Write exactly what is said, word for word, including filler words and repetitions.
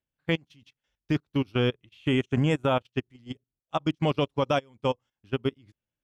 zachęcić tych, którzy się jeszcze nie zaszczepili, a być może odkładają to, żeby ich